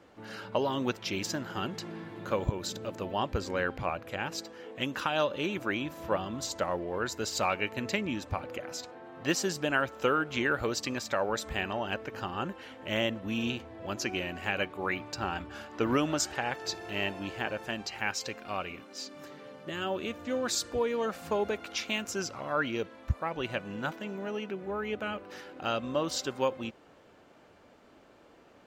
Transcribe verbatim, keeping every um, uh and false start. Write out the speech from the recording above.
along with Jason Hunt, co-host of the Wampa's Lair podcast, and Kyle Avery from Star Wars The Saga Continues podcast. This has been our third year hosting a Star Wars panel at the con, and we, once again, had a great time. The room was packed, and we had a fantastic audience. Now, if you're spoiler-phobic, chances are you probably have nothing really to worry about. Uh, most of what we